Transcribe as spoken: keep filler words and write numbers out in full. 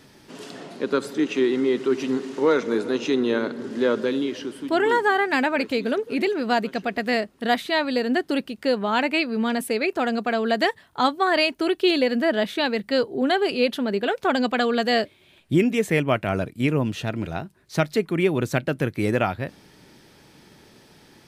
பொருளாதார நடவடிக்கைகளும் இதில் விவாதிக்கப்பட்டது. ரஷ்யாவிலிருந்து துருக்கிக்கு வாடகை விமான சேவை தொடங்கப்பட உள்ளது. அவ்வாறே துருக்கியிலிருந்து ரஷ்யாவிற்கு உணவு ஏற்றுமதிகளும் தொடங்கப்பட உள்ளது. இந்திய செயல்பாட்டாளர் ஈரோம் ஷர்மிளா சர்ச்சைக்குரிய ஒரு சட்டத்திற்கு எதிராக